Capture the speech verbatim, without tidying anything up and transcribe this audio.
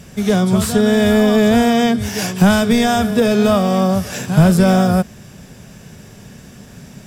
میگم حسین حبیب عبدالله حضرت